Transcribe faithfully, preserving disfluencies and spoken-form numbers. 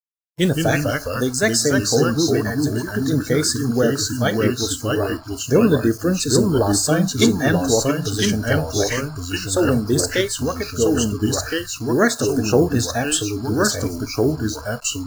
In effect, the exact same code will be executed in case if where specify equals to right. The only difference is in plus sign in and rocket position calculation. So in this case, rocket goes to right. The rest of the code is absolutely the same.